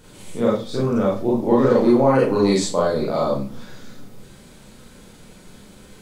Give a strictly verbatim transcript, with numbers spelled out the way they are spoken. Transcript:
you know, soon enough. We'll, we're gonna we want it released by um,